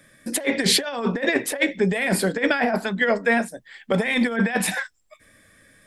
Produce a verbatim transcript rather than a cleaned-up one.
tape the show. They didn't tape the dancers. They might have some girls dancing, but they ain't doing that.